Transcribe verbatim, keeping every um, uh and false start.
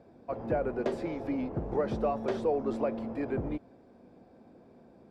Out of the T V, brushed off his shoulders like he did a knee.